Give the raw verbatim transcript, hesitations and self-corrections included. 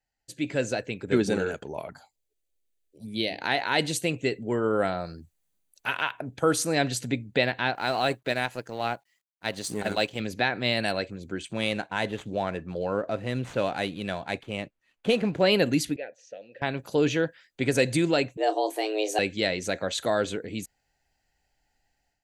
It's because I think it was in an epilogue. Yeah, I, I just think that we're um, I, I personally I'm just a big Ben. I, I like Ben Affleck a lot. I just yeah. I like him as Batman. I like him as Bruce Wayne. I just wanted more of him. So I, you know, I can't can't complain. At least we got some kind of closure because I do like the whole thing. He's like, yeah, he's like our scars are. He's